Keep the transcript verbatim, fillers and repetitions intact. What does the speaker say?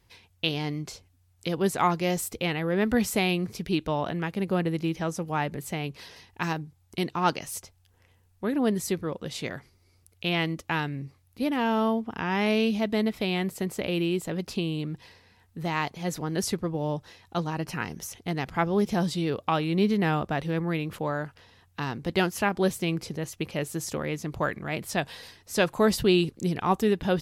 And it was August. And I remember saying to people, and I'm not going to go into the details of why, but saying um, in August, we're going to win the Super Bowl this year. And, um, you know, I have been a fan since the eighties of a team that has won the Super Bowl a lot of times. And that probably tells you all you need to know about who I'm rooting for. Um, but don't stop listening to this because the story is important, right? So, so of course we, you know, all through the